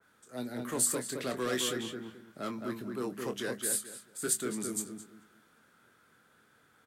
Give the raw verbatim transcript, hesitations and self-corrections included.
and, and cross-sector collaboration, um, we can build projects, systems, and